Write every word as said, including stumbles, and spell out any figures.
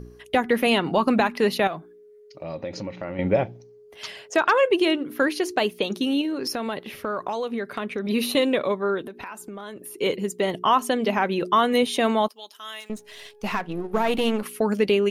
Doctor Pham, welcome back to the show. Uh, thanks so much for having me back. So I want to begin first just by thanking you so much for all of your contribution over the past months. It has been awesome to have you on this show multiple times, to have you writing for the Daily